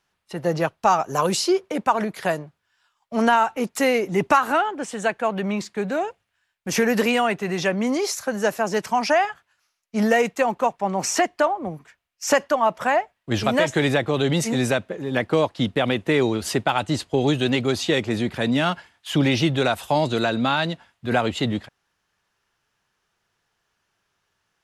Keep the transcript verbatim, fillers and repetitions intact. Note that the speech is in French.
c'est-à-dire par la Russie et par l'Ukraine. On a été les parrains de ces accords de Minsk deux. M. Le Drian était déjà ministre des Affaires étrangères. Il l'a été encore pendant sept ans, donc sept ans après. Oui, je rappelle que les accords de Minsk, c'est l'accord qui permettait aux séparatistes pro-russes de négocier avec les Ukrainiens sous l'égide de la France, de l'Allemagne, de la Russie et de l'Ukraine.